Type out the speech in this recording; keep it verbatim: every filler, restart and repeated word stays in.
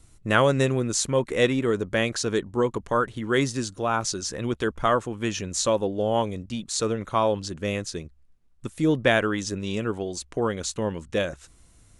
Now and then when the smoke eddied or the banks of it broke apart, he raised his glasses and with their powerful vision saw the long and deep Southern columns advancing, the field batteries in the intervals pouring a storm of death.